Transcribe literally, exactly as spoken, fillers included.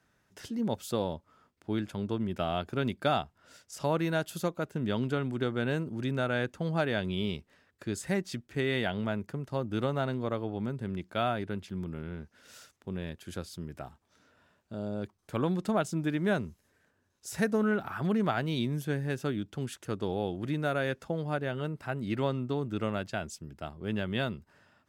틀림없어 보일 정도입니다. 그러니까 설이나 추석 같은 명절 무렵에는 우리나라의 통화량이 그 새 지폐의 양만큼 더 늘어나는 거라고 보면 됩니까? 이런 질문을 보내주셨습니다. 어, 결론부터 말씀드리면 새 돈을 아무리 많이 인쇄해서 유통시켜도 우리나라의 통화량은 단 일 원도 늘어나지 않습니다. 왜냐하면